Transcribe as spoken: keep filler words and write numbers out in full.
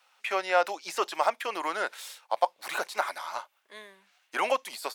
편이야도 있었지만 한편으로는 아, 막 우리 같진 않아. 음. 이런 것도 있었어.